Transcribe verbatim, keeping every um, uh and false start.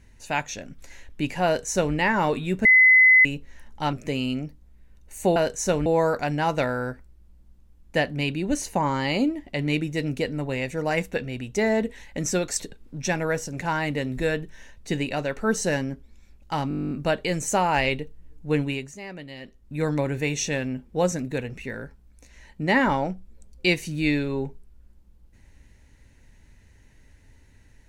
faction. Because so now you put um thing for uh, so for another that maybe was fine and maybe didn't get in the way of your life, but maybe did, and so ex- generous and kind and good to the other person. Um, but inside, when we examine it, your motivation wasn't good and pure. Now, if you